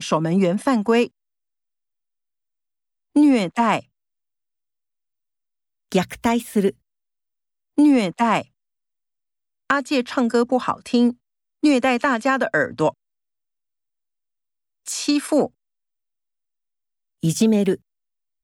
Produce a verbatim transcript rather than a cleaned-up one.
守门员犯规。虐待。虐待する。虐待。阿介唱歌不好听，虐待大家的耳朵。欺负。いじめる。